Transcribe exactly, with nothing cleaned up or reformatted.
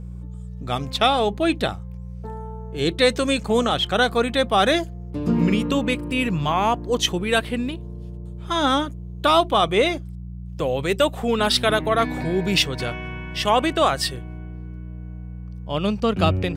গামছা ও পইটা এতে তুমি খুন আস্কারা করিতে পারে? মৃত ব্যক্তির মাপ ও ছবি রাখেননি? হ্যাঁ, তাও পাবে। তবে তো খুন আস্কারা করা খুবই সোজা, সবই তো আছে। অনন্তর কাঁপতেন